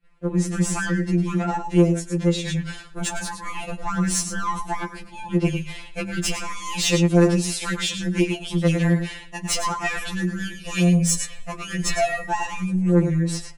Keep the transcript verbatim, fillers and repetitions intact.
It was decided to give up the expedition, which was created upon the smell of that community, in retaliation for the destruction of the incubator, until after the Great Games, and the entire body of warriors